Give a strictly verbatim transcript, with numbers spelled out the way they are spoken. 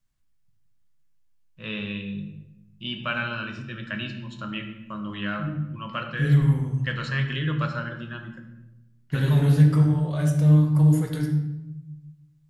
eh, y para el análisis de mecanismos también, cuando ya uno parte de eso, Pero, que todo está en equilibrio, pasa a ver dinámica. pero Entonces, yo no como, sé cómo ha estado, cómo fue tu,